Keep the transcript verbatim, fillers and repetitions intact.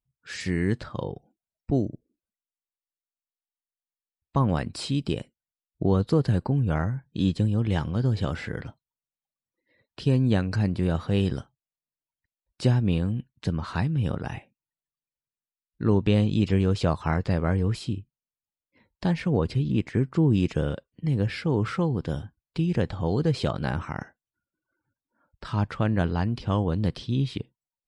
石头布。傍晚七点，我坐在公园已经有两个多小时了，天眼看就要黑了，佳明怎么还没有来？路边一直有小孩在玩游戏，但是我却一直注意着那个瘦瘦的低着头的小男孩。他穿着蓝条纹的 T 恤，